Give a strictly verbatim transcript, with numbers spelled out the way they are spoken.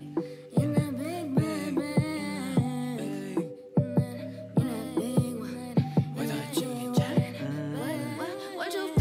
In that big bad bag, in that big one, in that big one. What you